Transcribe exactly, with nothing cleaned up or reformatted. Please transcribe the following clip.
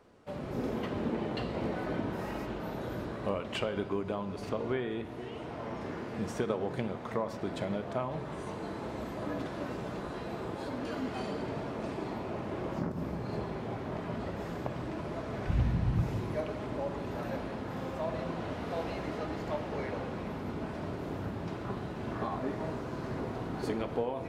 Or try to go down the subway instead of walking across to Chinatown. Singapore